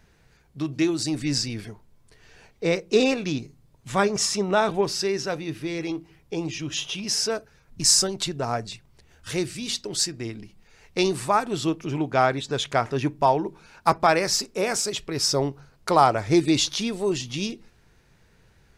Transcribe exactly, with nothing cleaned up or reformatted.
do Deus invisível. É, ele vai ensinar vocês a viverem em justiça e santidade. Revistam-se dele. Em vários outros lugares das cartas de Paulo, aparece essa expressão clara, revesti-vos de